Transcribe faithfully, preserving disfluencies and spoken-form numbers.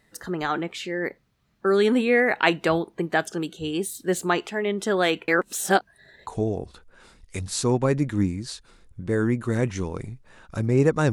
it's coming out next year, early in the year. I don't think that's going to be the case. This might turn into like air cold. And so by degrees, very gradually, I made up my